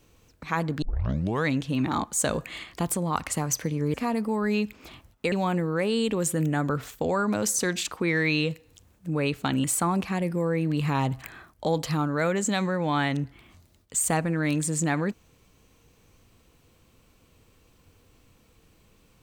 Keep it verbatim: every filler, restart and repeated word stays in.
had to be Warring came out. So that's a lot because I was pretty rated category. Area one Raid was the number four most searched query. Way funny song category. We had Old Town Road as number one. Seven Rings is number